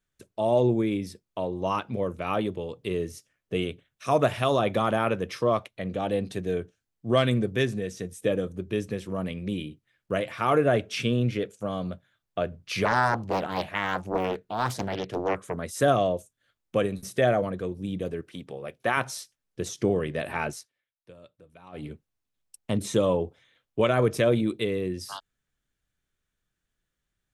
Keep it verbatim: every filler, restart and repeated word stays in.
always a lot more valuable is the how the hell I got out of the truck and got into the running the business instead of the business running me, right? How did I change it from a job that I have where awesome, I get to work for myself, but instead I want to go lead other people? Like that's the story that has the, the value. And so what I would tell you is